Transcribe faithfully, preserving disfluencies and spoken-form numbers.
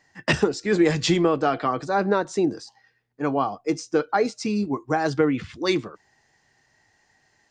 excuse me, at gmail dot com, because I have not seen this in a while. It's the iced tea with raspberry flavor.